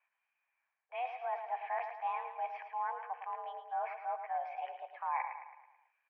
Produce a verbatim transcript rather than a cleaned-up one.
This was the first band with Swarm performing both vocals and guitar.